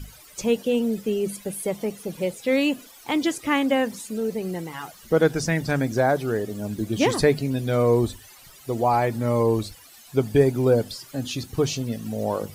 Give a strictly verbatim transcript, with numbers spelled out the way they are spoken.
taking the specifics of history and just kind of smoothing them out. But at the same time exaggerating them, because yeah. she's taking the nose, the wide nose, the big lips, and she's pushing it more.